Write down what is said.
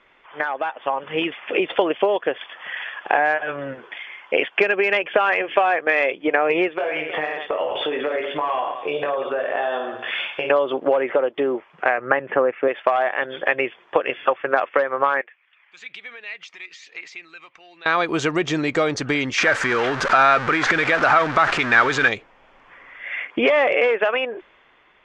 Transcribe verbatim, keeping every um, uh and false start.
now that's on, he's he's fully focused. Um, it's going to be an exciting fight, mate. You know, he is very intense, but also he's very smart. He knows that um, he knows what he's got to do uh, mentally for this fight, and, and he's putting himself in that frame of mind. Does it give him an edge that it's it's in Liverpool now? It was originally going to be in Sheffield, uh, but he's going to get the home backing now, isn't he? Yeah, it is. I mean,